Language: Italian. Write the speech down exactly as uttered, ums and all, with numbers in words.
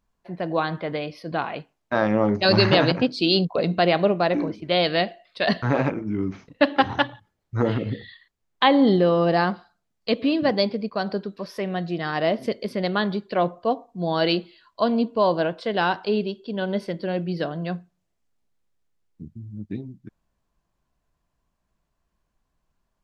senza guanti adesso, dai. Eh, no, Siamo nel duemilaventicinque, impariamo a rubare come si deve. Cioè. giusto. Allora, è più invadente di quanto tu possa immaginare, se- e se ne mangi troppo, muori. Ogni povero ce l'ha e i ricchi non ne sentono il bisogno.